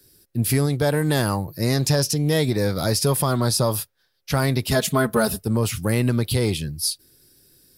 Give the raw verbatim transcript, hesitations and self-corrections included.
and feeling better now and testing negative, I still find myself trying to catch my breath at the most random occasions.